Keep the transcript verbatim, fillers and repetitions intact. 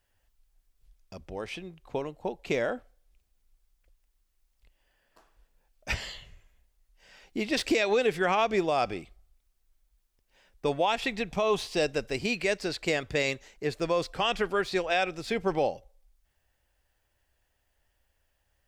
abortion, quote-unquote, care. You just can't win if you're Hobby Lobby. The Washington Post said that the He Gets Us campaign is the most controversial ad of the Super Bowl.